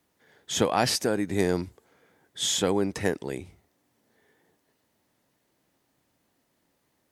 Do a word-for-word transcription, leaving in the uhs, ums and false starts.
So I studied him so intently